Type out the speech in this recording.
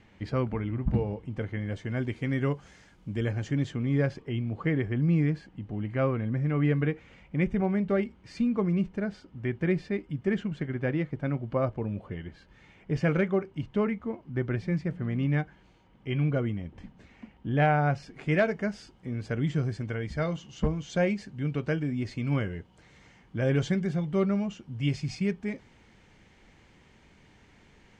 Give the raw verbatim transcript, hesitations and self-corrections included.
realizado por el Grupo Intergeneracional de Género de las Naciones Unidas e InMujeres del MIDES y publicado en el mes de noviembre. En este momento hay cinco ministras de trece y tres subsecretarías que están ocupadas por mujeres. Es el récord histórico de presencia femenina en un gabinete. Las jerarcas en servicios descentralizados son seis de un total de diecinueve. La de los entes autónomos, diecisiete